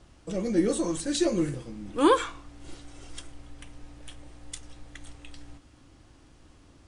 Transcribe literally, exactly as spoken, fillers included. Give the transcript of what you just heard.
저 근데 여기서 세 시간 걸린다 하거든요. 응?